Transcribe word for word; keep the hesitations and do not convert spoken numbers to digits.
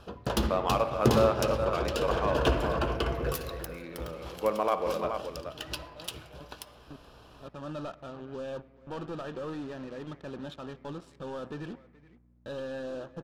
فما اعرف هل ده هيأثر عليك صراحه يعني جوه الملعب ولا لا ولا لا اتمنى لا. وبرده لعيب قوي يعني لعيب ما اتكلمناش عليه خالص هو بدري. أه